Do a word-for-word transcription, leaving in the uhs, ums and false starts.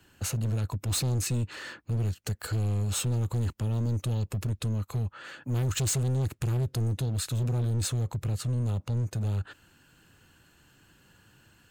sa dívať ako poslanci, dobre, tak sú na rokovaniach parlamentu, ale popri tom ako majú čas sa venovať práve tomuto, lebo si to zobrali oni svoju ako pracovnú náplň, teda